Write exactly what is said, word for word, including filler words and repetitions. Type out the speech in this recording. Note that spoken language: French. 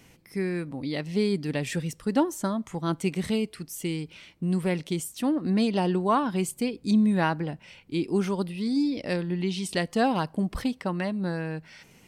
que bon, il y avait de la jurisprudence hein, pour intégrer toutes ces nouvelles questions, mais la loi restait immuable. Et aujourd'hui, euh, le législateur a compris quand même euh,